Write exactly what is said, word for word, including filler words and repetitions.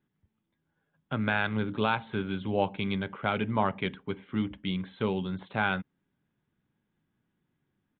A man with glasses is walking in a crowded market with fruit being sold in stands.